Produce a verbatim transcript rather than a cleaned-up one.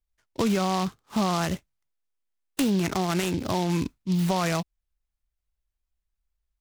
Och jag har ingen aning om vad jag